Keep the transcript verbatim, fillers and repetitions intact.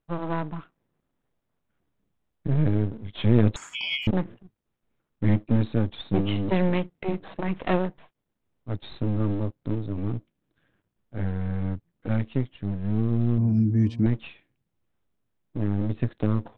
Buralarda. Ee, şey yap- büyütmesi açısından Yetiştirmek, büyütmek, evet. açısından baktığın zaman ee, erkek çocuğu büyütmek yani bir tık daha